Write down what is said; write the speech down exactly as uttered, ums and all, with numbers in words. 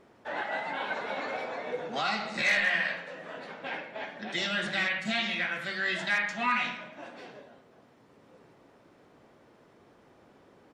What? Santa? The dealer's got a ten, you gotta figure he's got twenty.